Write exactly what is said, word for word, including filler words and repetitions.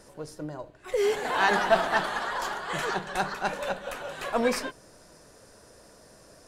was the milk. and, and we.